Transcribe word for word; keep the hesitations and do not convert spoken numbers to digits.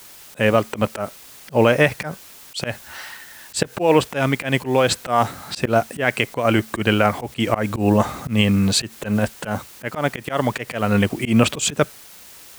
ei välttämättä ole ehkä se, se puolustaja, mikä niin kuin loistaa sillä jääkiekkoälykkyydellään Hockey I Q:lla, niin sitten, että ekanakin, että Jarmo Kekäläinen niin kuin innostui sitä